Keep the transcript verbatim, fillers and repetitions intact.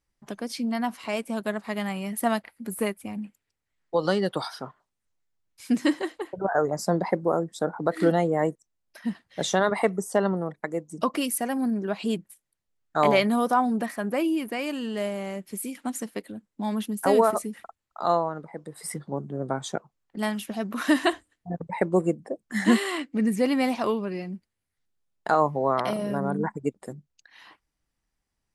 اعتقدش ان انا في حياتي هجرب حاجه نيه، سمك بالذات يعني. والله ده تحفه. حلو قوي، اصلا بحبه قوي بصراحه، باكله ني عادي، عشان انا بحب السلمون والحاجات دي. اوكي، سلمون الوحيد. اه. لان هو طعمه مدخن زي زي الفسيخ، نفس الفكره، ما هو مش مستوي هو الفسيخ. اه، انا بحب الفسيخ برضه، انا بعشقه. لا انا مش بحبه. انا بحبه جدا. بالنسبه لي مالح اوفر يعني. اه، هو أم... مملح جدا.